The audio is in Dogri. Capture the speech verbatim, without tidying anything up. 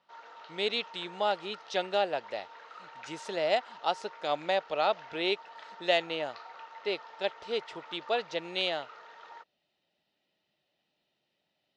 मेरी टीमा गी चंगा लगदा ऐ जिसलै अस कम्मै परा ब्रेक लैन्ने आं ते कट्ठे छुट्टी पर जन्ने आं।